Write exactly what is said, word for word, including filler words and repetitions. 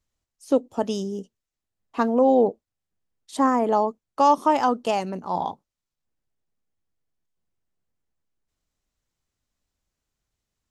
สุกพอดีทั้งลูกใช่แล้วก็ค่อยเอาแกนมันออก